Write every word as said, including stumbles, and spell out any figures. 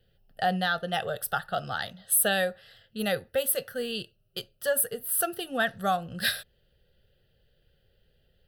and now the network's back online. So, you know, basically it does, it's something went wrong.